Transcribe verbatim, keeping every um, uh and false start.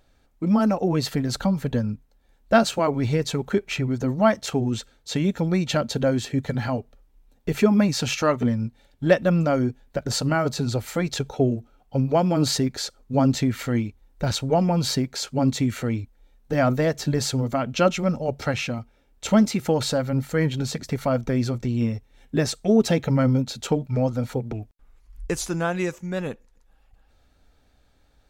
We might not always feel as confident. That's why we're here to equip you with the right tools so you can reach out to those who can help. If your mates are struggling, let them know that the Samaritans are free to call on one one six, one two three. That's one one six, one two three. They are there to listen without judgment or pressure, twenty-four seven, three hundred sixty-five days of the year. Let's all take a moment to talk more than football. It's the ninetieth minute.